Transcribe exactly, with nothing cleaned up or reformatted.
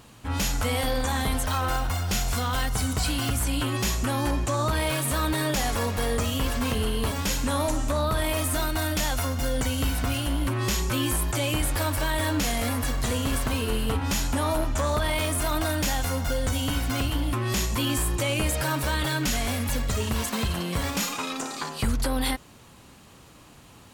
Their lines are far too cheesy. No boys on a level, believe me. No boys on a level, believe me. These days can't find a man to please me. No boys on a level, believe me. These days can't find a man to please me. You don't have